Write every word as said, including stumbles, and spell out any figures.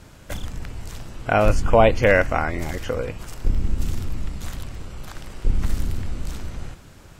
That was quite terrifying, actually.